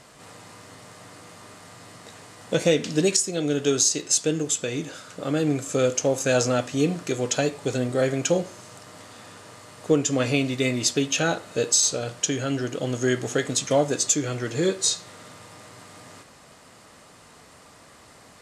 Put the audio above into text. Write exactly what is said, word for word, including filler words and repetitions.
Okay, the next thing I'm going to do is set the spindle speed. I'm aiming for twelve thousand R P M, give or take, with an engraving tool. According to my handy dandy speed chart, that's uh, two hundred on the variable frequency drive, that's two hundred hertz.